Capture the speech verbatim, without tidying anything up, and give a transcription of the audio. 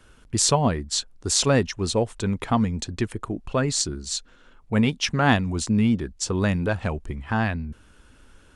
Besides, the sledge was often coming to difficult places when each man was needed to lend a helping hand.